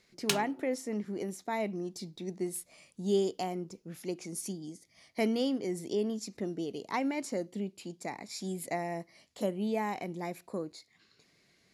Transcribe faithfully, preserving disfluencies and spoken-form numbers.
to one person who inspired me to do this year-end reflection series. Her name is Eni Chipembere. I met her through Twitter. She's a career and life coach.